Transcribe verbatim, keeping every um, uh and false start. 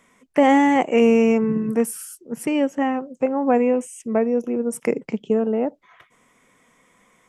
Ta- em, des- sí, o sea, tengo varios, varios libros que, que quiero leer.